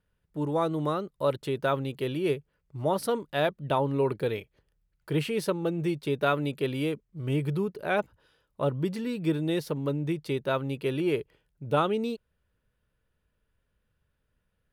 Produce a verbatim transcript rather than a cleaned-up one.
पूर्वानुमान और चेतावनी के लिए मौसम ऐप डाउनलोड करें, कृषि संबंधी चेतावनी के लिए मेघदूत ऐप और बिजली गिरने संबंधी चेतावनी के लिए दामिनी